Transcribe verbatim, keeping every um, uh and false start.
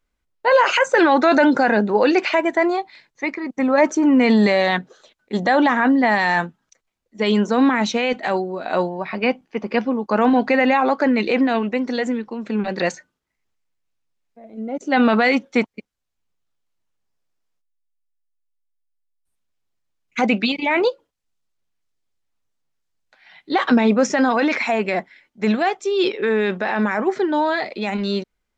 لا لا، حاسه الموضوع ده انقرض. واقول لك حاجه تانية، فكره دلوقتي ان ال- الدوله عامله زي نظام معاشات او او حاجات في تكافل وكرامه وكده، ليها علاقه ان الابن او البنت لازم يكون في المدرسه. الناس لما بدات تت- حد كبير يعني. لا، ما هي بص، انا هقول لك حاجه. دلوقتي آه، بقى معروف ان هو يعني